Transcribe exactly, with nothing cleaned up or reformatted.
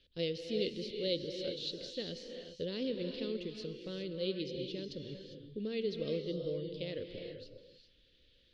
I have seen it displayed with such success that I have encountered some fine ladies and gentlemen who might as well have been born caterpillars.